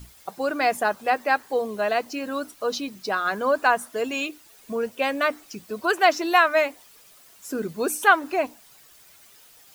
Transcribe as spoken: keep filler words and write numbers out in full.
कापूर मॅसांतल्या त्या पोंगलाची रूच अशी जानोत आसतली म्हूण केन्ना चिंतूंकच नाशिल्लें हावें. सुरबूस सामकें.